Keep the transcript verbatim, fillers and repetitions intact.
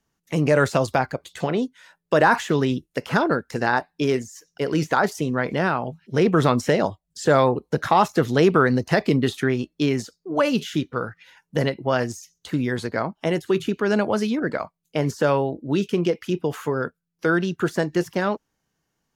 and get ourselves back up to twenty. But actually, the counter to that is, at least I've seen right now, labor's on sale. So the cost of labor in the tech industry is way cheaper than it was two years ago. And it's way cheaper than it was a year ago. And so we can get people for thirty percent discount